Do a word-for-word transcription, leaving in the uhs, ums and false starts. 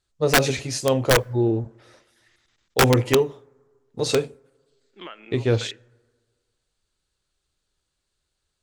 Mas achas que isso não é um bocado overkill? Não sei. O Mano, que é não que achas? sei.